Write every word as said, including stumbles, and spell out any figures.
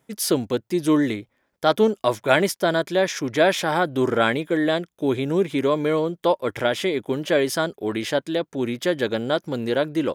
संपत्ती जोडली, तातूंत अफगाणिस्तानांतल्या शुजा शाह दुर्राणीकडल्यान कोहिनूर हिरो मेळोवन तो अठराशें एकुणचाळीस त ओडिशांतल्या पुरीच्या जगन्नाथ मंदिराक दिलो.